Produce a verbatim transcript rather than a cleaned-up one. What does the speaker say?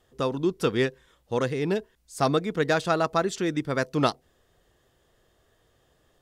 අවුරුදු උත්සවය හොරහේන සමගි ප්‍රජාශාලා පරිශ්‍රයේදී පැවැත්වුණා.